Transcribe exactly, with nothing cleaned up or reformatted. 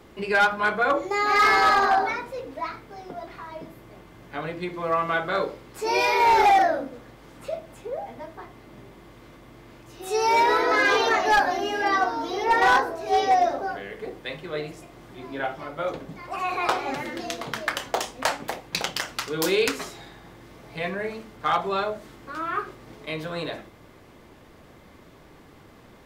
Can you get off my boat? No. No. That's exactly what I was thinking. How many people are on my boat? Two. Two. Two. And that's fine. Two. Zero. Zero. Zero. Two. Very good. Thank you, ladies. You can get off my boat. Louise, Henry, Pablo, uh-huh. Angelina.